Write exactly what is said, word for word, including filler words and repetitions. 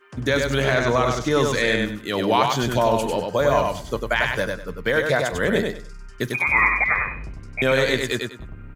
Desmond has a lot of skills, and you know, watching the college playoffs, the fact that the Bearcats were in it, it's, you know, it's, it's,